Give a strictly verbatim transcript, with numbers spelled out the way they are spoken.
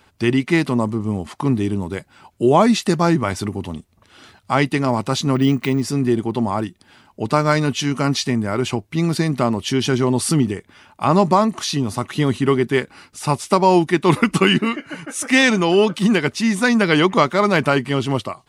デリケートな部分を含んでいるので、お会いして売買することに。相手が私の隣県に住んでいることもあり、お互いの中間地点であるショッピングセンターの駐車場の隅で、あのバンクシーの作品を広げて、札束を受け取るという、スケールの大きいんだか小さいんだかよくわからない体験をしました。